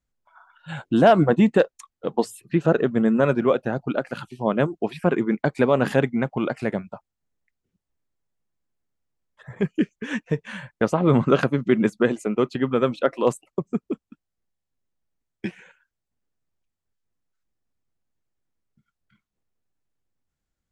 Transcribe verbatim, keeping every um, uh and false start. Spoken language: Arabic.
لا ما دي ت... بص، في فرق بين ان انا دلوقتي هاكل اكله خفيفه وانام، وفي فرق بين اكله بقى انا خارج ناكل اكله جامده. يا صاحبي ما ده خفيف بالنسبه لي، سندوتش جبنه ده مش اكل اصلا.